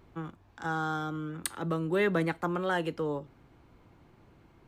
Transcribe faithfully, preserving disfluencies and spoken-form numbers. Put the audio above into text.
um, abang gue banyak temen lah gitu.